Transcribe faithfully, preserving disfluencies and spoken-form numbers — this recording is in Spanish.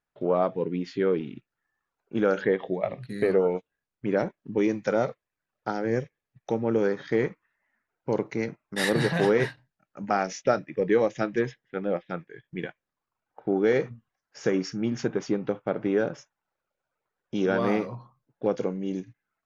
jugaba por vicio y, y lo dejé de jugar. Ok. Pero mira, voy a entrar a ver cómo lo dejé, porque me acuerdo que jugué bastante, y cuando digo bastantes, estoy hablando de bastantes. Mira, jugué seis mil setecientas partidas y gané Wow. cuatro mil.